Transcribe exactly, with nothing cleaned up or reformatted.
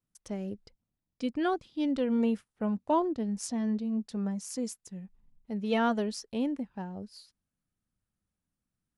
state did not hinder me from condescending to my sister and the others in the house.